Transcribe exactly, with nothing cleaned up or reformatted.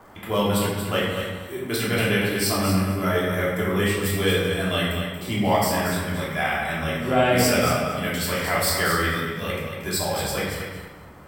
Well, Mister like Mister Benedict is someone who I have good relations with, and like, like he walks in or something like that, and like right. we set up, you know, just like how scary like this all is. Like